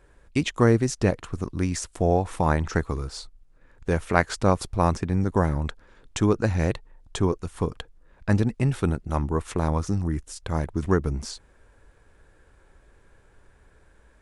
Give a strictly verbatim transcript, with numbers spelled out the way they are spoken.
Each grave is decked with at least four fine tricolors. There are flagstaffs planted in the ground, two at the head, two at the foot, and an infinite number of flowers and wreaths tied with ribbons.